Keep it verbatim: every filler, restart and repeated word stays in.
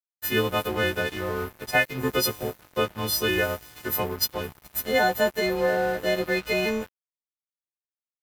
feel about the way that you're attacking group as a whole, but mostly, uh, your forwards play? Yeah, I thought they were, they had a great game.